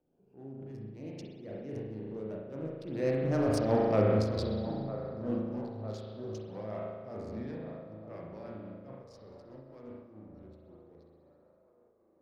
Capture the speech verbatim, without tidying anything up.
O presidente e a mesa diretora da Câmara tiverem em relação à administração não as coisas para fazer o trabalho de capacitação para o gestor.